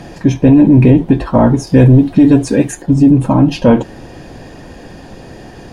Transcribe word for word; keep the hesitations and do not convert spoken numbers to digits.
Des gespendeten Geldbetrages werden Mitglieder zu exklusiven Veranstaltungen